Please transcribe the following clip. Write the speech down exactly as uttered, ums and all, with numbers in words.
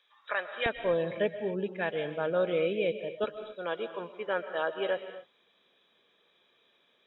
Frantziako Errepublikaren baloreei eta etorkizunari konfiantza adierazi zuen.